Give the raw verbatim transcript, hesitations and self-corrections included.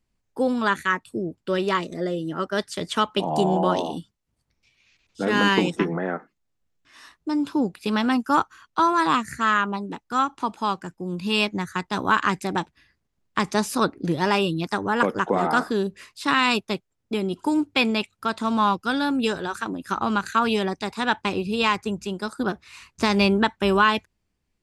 กุ้งราคาถูกตัวใหญ่อะไรอย่างเงี้ยอ้อก็จะชอบไปอ๋กินบ่อยอแล้วใช่มันถูกจริค่ะ งไหมครับมันถูกจริงไหมมันก็อ้อว่าราคามันแบบก็พอๆกับกรุงเทพนะคะแต่ว่าอาจจะแบบอาจจะสดหรืออะไรอย่างเงี้ยแต่ว่าหลักๆแล้สดกว่า วก็คือใช่แต่เดี๋ยวนี้กุ้งเป็นในกทมก็เริ่มเยอะแล้วค่ะเหมือนเขาเอามาเข้าเยอะแล้วแต่ถ้าแบบไปอยุธยาจริงๆก็คือแบบจะเน้นแบบไปไหว้